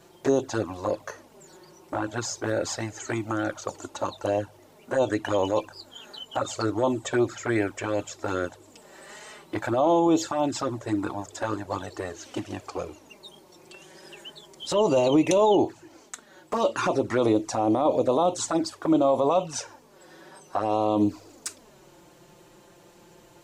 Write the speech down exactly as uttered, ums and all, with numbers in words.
Good to look. Right, just be able to see three marks up the top there. There they go, look. That's the one, two, three of George the Third. You can always find something that will tell you what it is, give you a clue. So there we go. But had a brilliant time out with the lads. Thanks for coming over, lads. Um...